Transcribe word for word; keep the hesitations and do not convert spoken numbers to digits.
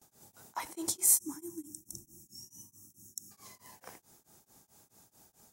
I think he's smiling.